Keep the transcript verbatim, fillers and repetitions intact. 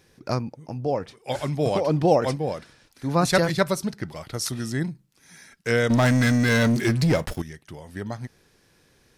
ähm, on board. On board. on board. On board. Du warst ich habe ja hab was mitgebracht, hast du gesehen? Äh, meinen äh, Dia-Projektor. Wir machen